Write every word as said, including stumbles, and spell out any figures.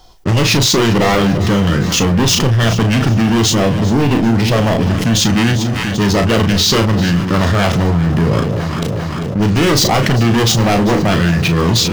And let's just say that I donate. So this can happen, you can do this. Now, the rule that we were just talking about with the Q C D is I've got to be seventy and a half in order to do it. With this, I can do this no matter what my age is.